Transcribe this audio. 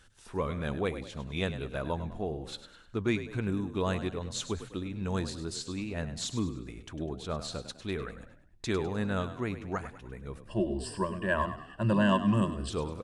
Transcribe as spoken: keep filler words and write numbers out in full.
Throwing their weight on the end of their long poles, the big canoe glided on swiftly, noiselessly, and smoothly towards Arsat's clearing, till in a great rattling of poles thrown down and the loud murmurs of